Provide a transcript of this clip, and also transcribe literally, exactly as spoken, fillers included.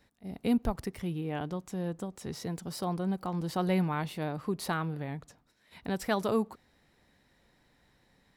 uh, impact te creëren. Dat, uh, dat is interessant en dat kan dus alleen maar als je goed samenwerkt. En dat geldt ook